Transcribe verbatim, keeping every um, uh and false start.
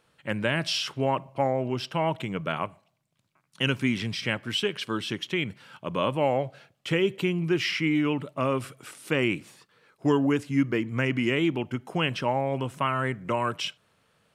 And that's what Paul was talking about in Ephesians chapter six, verse sixteen. Above all, taking the shield of faith, wherewith you may be able to quench all the fiery darts